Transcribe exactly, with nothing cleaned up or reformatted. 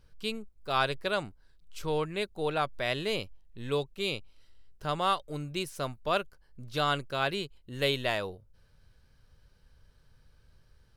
Trekking कार्यक्रम छोड़ने कोला पैह्‌लें लोकें थमां उं'दी संपर्क जानकारी लेई लैओ।